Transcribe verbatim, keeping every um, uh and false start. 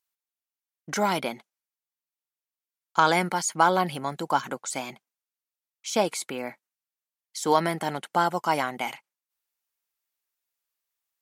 Dryden. Alempas vallanhimon tukahdukseen. Shakespeare. Suomentanut Paavo Kajander.